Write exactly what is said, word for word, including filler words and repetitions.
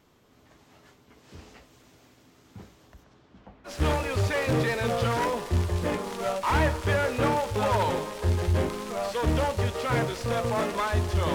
All you say, Jane and Joe, I fear no foe, so don't you try to step on my toe.